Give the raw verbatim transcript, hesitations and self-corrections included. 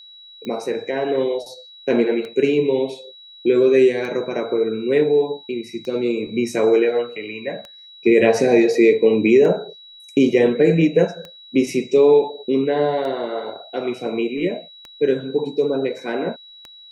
más cercanos, también a mis primos. Luego de llegar para Pueblo Nuevo y visito a mi bisabuela Evangelina, que gracias a Dios sigue con vida. Y ya en Pailitas visito una, a mi familia, pero es un poquito más lejana.